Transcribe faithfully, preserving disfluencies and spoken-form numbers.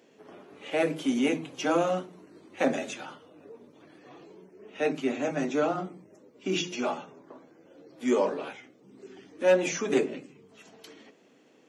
هر که یک جا همه جا، her ki همه جا hiç ca diyorlar. Yani şu demek,